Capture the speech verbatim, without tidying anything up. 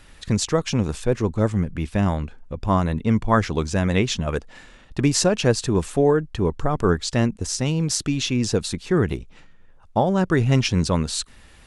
construction of the federal government be found, upon an impartial examination of it, to be such as to afford to a proper extent the same species of security, all apprehensions on the